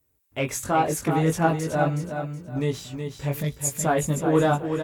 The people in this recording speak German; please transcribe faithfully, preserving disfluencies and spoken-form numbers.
extra es gewählt hat, ähm, nicht perfekt zu zeichnen oder